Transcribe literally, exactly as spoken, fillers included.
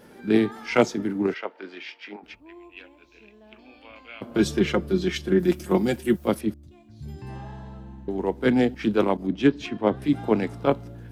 de șase virgulă șaptezeci și cinci miliarde de lei. Drumul va avea peste șaptezeci și trei de kilometri, va fi europene și de la buget și va fi conectat